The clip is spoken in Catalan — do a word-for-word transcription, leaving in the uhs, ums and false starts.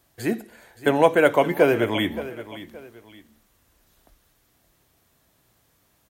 èxit en l'Òpera Còmica de Berlín.